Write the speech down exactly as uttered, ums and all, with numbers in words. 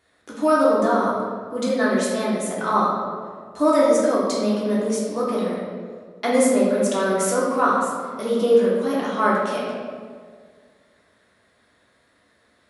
The poor little dog, who didn't understand this at all, pulled at his coat to make him at least look at her, and this made Prince Darling so cross that he gave her quite a hard kick.